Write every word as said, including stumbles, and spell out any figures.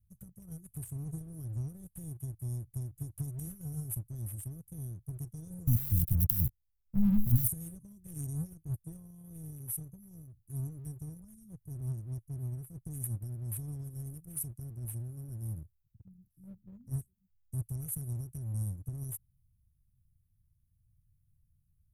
corporales que son los llaves mayores que, que, que, que, que, que guían la danza, pues, esos son los que, porque todo es un como tal. Entonces ellos como que dirigen la cuestión, y son como, en, dentro de un baile, los, core, los coreógrafos principales, pero son los bailarines principales, por decirlo de una manera. Es, está la salida también, pero es,